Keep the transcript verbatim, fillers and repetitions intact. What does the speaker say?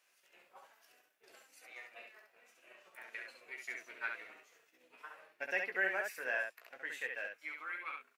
But thank you very much for that. I appreciate that. You're very welcome.